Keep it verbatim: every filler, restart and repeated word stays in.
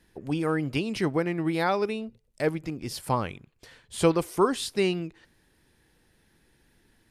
we are in danger when in reality, everything is fine. So the first thing